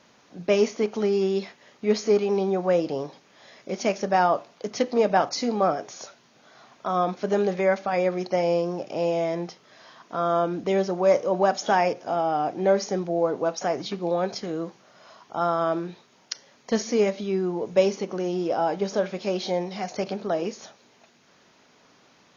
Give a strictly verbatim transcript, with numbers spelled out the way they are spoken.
basically you're sitting and you're waiting. It takes about, it took me about two months um, for them to verify everything, and um, there's a, web, a website, uh, nursing board website that you go on to um, to see if you basically, uh, your certification has taken place.